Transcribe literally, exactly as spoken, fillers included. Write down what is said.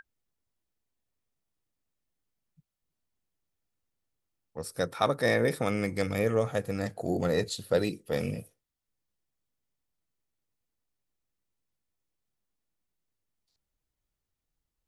بس كانت حركة يعني رخمة إن الجماهير راحت هناك وما لقيتش فريق، فاهمني؟